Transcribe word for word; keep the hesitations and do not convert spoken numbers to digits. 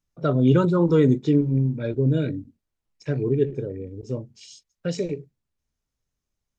뭐 이런 정도의 느낌 말고는 잘 모르겠더라고요. 그래서 사실